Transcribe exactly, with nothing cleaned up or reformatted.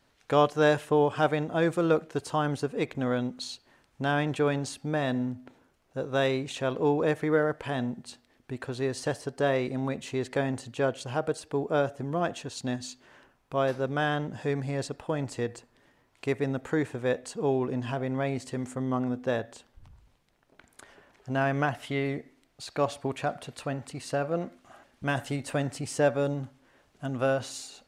God, therefore, having overlooked the times of ignorance, now enjoins men that they shall all everywhere repent, because he has set a day in which he is going to judge the habitable earth in righteousness by the man whom he has appointed, giving the proof of it all in having raised him from among the dead. And now in Matthew's Gospel, chapter twenty-seven, Matthew twenty-seven and verse